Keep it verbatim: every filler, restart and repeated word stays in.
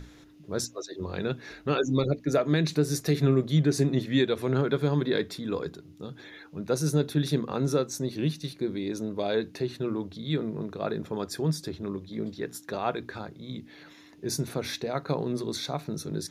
Weißt du, was ich meine? Ne, also man hat gesagt: „Mensch, das ist Technologie, das sind nicht wir, davon ha dafür haben wir die IT-Leute“, ne? Und das ist natürlich im Ansatz nicht richtig gewesen, weil Technologie und und grade Informationstechnologie und jetzt grade K I ist 'n Verstärker unseres Schaffens und es